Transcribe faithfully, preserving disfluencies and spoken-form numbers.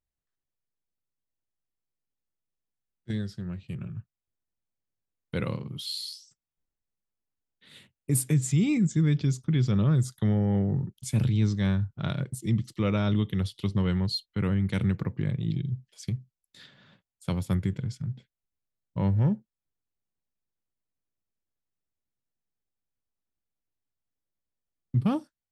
Sí, se imagino, ¿no? Pero s- es, es- sí, sí, de hecho es curioso, ¿no? Es como se arriesga a explorar algo que nosotros no vemos, pero en carne propia y sí, está bastante interesante. Ojo. ¿Va?